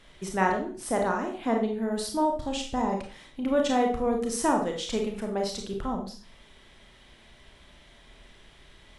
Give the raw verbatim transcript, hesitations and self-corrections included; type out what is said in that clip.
"Please, madam," said I, handing her a small plush bag into which I had poured the salvage taken from my sticky palms.